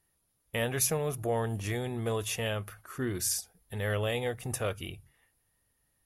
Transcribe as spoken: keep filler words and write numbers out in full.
Anderson was born June Millichamp Kruse in Erlanger, Kentucky.